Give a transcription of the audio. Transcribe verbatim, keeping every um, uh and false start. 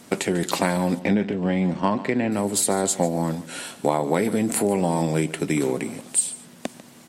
military clown entered the ring honking an oversized horn while waving forlornly to the audience.